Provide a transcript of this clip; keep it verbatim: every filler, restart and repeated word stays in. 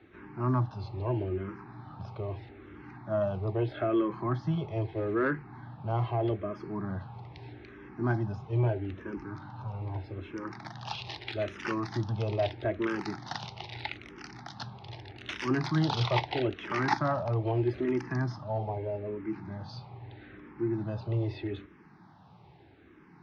I don't know if this is normal or not. Let's go. Uh, reverse hollow horsey, and for a rare, now hollow box order. It might be this. It might be tempered. I'm not so sure. Let's go see if we get last pack magic. Honestly, if I pull a Charizard out of one of these mini tents, oh my god, that would be the best. Really the best mini series.